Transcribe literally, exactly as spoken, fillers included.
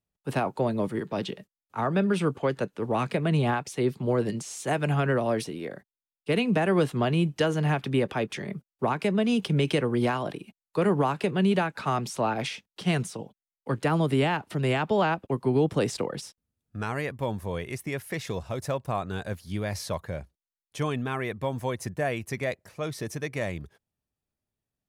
without going over your budget. Our members report that the Rocket Money app saved more than seven hundred dollars a year. Getting better with money doesn't have to be a pipe dream. Rocket Money can make it a reality. Go to rocketmoney.com slash cancel or download the app from the Apple app or Google Play stores. Marriott Bonvoy is the official hotel partner of U S Soccer. Join Marriott Bonvoy today to get closer to the game.